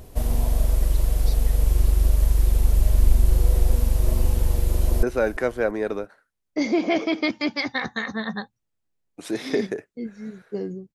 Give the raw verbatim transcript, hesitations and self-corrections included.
Te sabe el café a mierda. Sí. Es chistoso.